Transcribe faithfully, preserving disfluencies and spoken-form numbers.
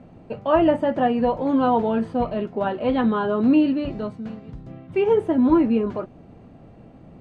Hoy les he traído un nuevo bolso, el cual he llamado Milby dos mil. Fíjense muy bien porque